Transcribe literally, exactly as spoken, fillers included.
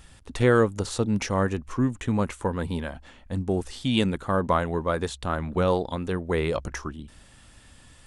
The terror of the sudden charge had proved too much for Mahina, and both he and the carbine were by this time well on their way up a tree.